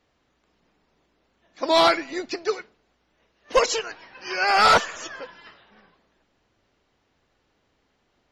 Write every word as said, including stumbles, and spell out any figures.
Come on, you can do it. Push it. Yes.